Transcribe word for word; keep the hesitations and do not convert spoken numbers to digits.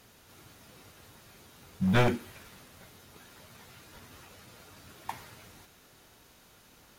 deux.